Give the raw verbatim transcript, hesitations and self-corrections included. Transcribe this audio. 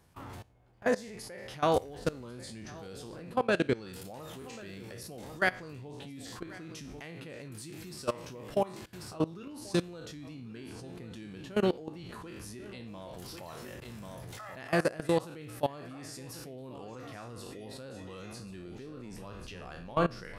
As you'd expect, Cal also learns Nutraversal and combat abilities, one of which being a small grappling hook used quickly to anchor and zip yourself to a point a little similar to the meat hook in Doom Eternal or the quick zip in Marvel's Spider-Man. Now, as it has also been five years since Fallen Order, Cal has also learned some new abilities like Jedi Mind Trick,